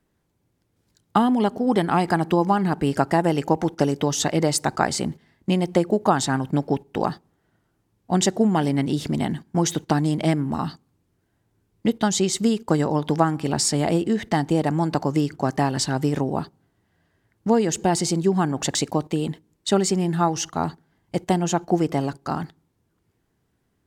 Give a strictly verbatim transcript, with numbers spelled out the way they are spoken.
Aamulla kuuden aikana tuo vanha piika käveli koputteli tuossa edestakaisin, niin ettei kukaan saanut nukuttua. On se kummallinen ihminen, muistuttaa niin Emmaa. Nyt on siis viikko jo oltu vankilassa ja ei yhtään tiedä montako viikkoa täällä saa virua. Voi jos pääsisin juhannukseksi kotiin, se olisi niin hauskaa, että en osaa kuvitellakaan.